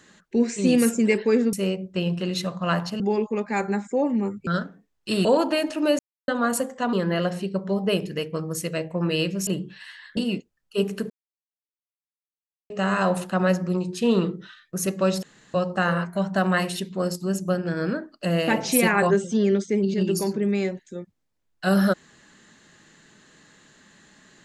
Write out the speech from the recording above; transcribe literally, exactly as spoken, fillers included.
por cima, Isso. assim, depois do Você tem aquele chocolate ali, bolo colocado na forma. hã? E, ou dentro mesmo da massa que tá moinha, né? Ela fica por dentro. Daí quando você vai comer, você. E o que que tu tá, ou ficar mais bonitinho, você pode botar, cortar mais tipo as duas bananas. É, você Fatiado, corta assim, no sentido do isso. comprimento. Aham.